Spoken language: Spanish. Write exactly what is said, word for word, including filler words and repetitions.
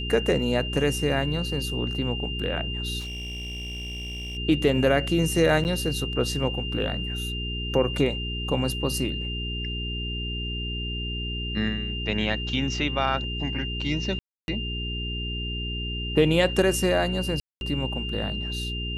que tenía trece años en su último cumpleaños y tendrá quince años en su próximo cumpleaños. ¿Por qué? ¿Cómo es posible? Mm, tenía quince y va a cumplir quince. ¿Sí? Tenía trece años en su último cumpleaños